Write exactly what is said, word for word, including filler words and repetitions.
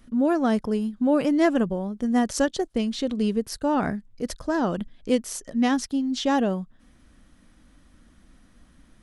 more likely, more inevitable than that such a thing should leave its scar, its cloud, its masking shadow.